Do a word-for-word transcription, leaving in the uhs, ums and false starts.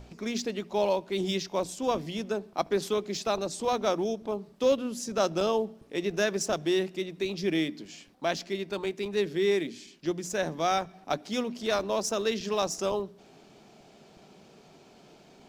ciclista de coloca em risco a sua vida, a pessoa que está na sua garupa. Todo cidadão, ele deve saber que ele tem direitos, mas que ele também tem deveres de observar aquilo que a nossa legislação